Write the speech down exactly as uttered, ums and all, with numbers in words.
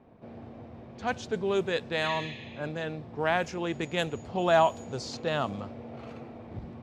Touch the glue bit down and then gradually begin to pull out the stem.